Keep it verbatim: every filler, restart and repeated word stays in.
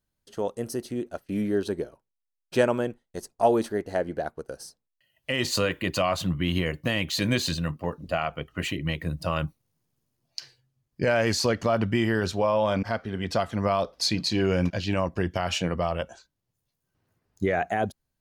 Institute a few years ago. Gentlemen, it's always great to have you back with us. Hey, Slick, it's awesome to be here. Thanks. And this is an important topic. Appreciate you making the time. Yeah, hey, Slick, glad to be here as well, and happy to be talking about C two. And as you know, I'm pretty passionate about it. Yeah, absolutely.